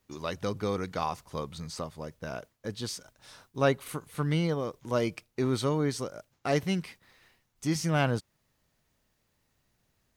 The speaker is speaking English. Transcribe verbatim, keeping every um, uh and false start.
Like they'll go to goth clubs and stuff like that. It just like for for me, like it was always. I think Disneyland is